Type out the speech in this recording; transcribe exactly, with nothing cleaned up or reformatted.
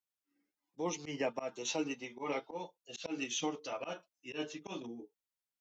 Bost mila bat esalditik gorako esaldi sorta bat idatziko dugu.